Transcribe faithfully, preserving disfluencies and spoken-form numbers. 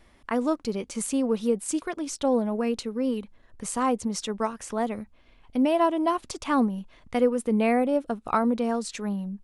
I looked at it to see what he had secretly stolen away to read, besides Mister Brock's letter, and made out enough to tell me that it was the narrative of Armadale's dream,